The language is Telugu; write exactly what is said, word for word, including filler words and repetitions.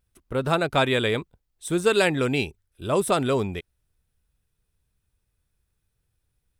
ప్రధాన కార్యాలయం స్విట్జర్లాండ్లోని లౌసాన్లో ఉంది.